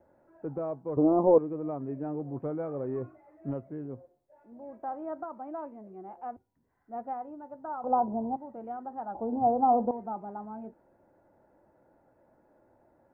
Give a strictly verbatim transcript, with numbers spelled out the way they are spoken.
ਤੇ ਦਾ ਪੜਨਾ ਹੋਰ ਕਿਤੇ ਲਾਉਂਦੇ ਜਾਂ ਕੋਈ ਬੂਟਾ ਲਿਆ ਕਰਾਈਏ ਨਰਸਰੀ ਚੋਂ। ਬੂਟਾ ਵੀ ਆ ਦਾਬਾਂ ਹੀ ਲੱਗ ਜਾਂਦੀਆਂ ਨੇ। ਮੈਂ ਕਹਿ ਰਹੀ ਮੈਂ ਕਿ ਦਾਬ ਲੱਗ ਜਾਂਦੀਆਂ, ਬੂਟੇ ਲਿਆਉਣ ਦਾ ਫਾਇਦਾ ਕੋਈ ਨਹੀਂ, ਇਹਦੇ ਨਾਲ ਦੋ ਦਾਬਾਂ ਲਾਵਾਂਗੇ।